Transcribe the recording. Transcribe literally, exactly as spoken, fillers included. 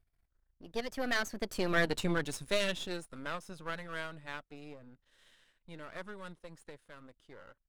You give it to a mouse with a tumor. The tumor just vanishes. The mouse is running around happy, and, you know, everyone thinks they found the cure.